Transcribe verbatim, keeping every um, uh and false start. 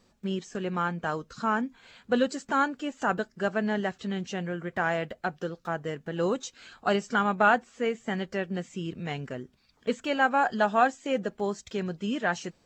मीर सुलेमान दाऊद खान, बलूचिस्तान के साबिक governor lieutenant general retired Abdul Qadir Bloch और इस्लामाबाद से सेनेटर नसीर मेंगल। इसके अलावा लाहौर से द पोस्ट के मुदीर राशिद